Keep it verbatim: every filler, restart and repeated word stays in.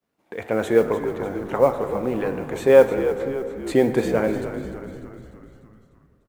está en la ciudad por cuestiones de trabajo, familia, lo que sea, pero siente esa